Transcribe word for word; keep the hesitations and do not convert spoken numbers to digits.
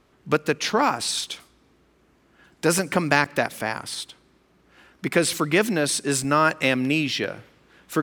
But the trust doesn't come back that fast, because forgiveness is not amnesia.